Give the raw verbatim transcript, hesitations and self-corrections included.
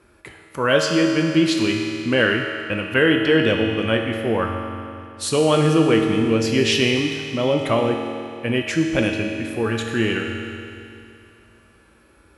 For as he had been beastly, merry, and a very daredevil the night before, so on his awakening was he ashamed, melancholic, and a true penitent before his Creator.